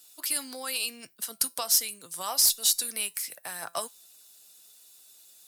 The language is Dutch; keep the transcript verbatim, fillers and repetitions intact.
ook heel mooi in van toepassing was, was toen ik uh, ook